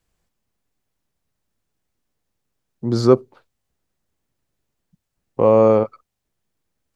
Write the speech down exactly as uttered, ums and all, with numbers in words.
بالظبط. ف